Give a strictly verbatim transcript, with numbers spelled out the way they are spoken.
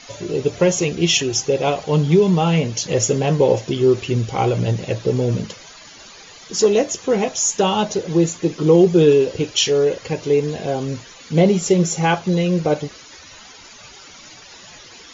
the pressing issues that are on your mind as a member of the European Parliament at the moment. So let's perhaps start with the global picture, Kathleen. Um, many things happening, but